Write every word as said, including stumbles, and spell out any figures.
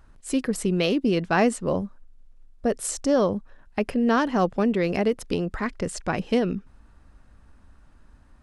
Secrecy may be advisable, but still, I could not help wondering at its being practiced by him.